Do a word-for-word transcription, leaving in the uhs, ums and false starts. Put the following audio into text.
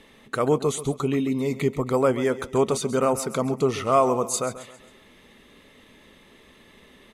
Кого-то стукали линейкой по голове, кто-то собирался кому-то жаловаться.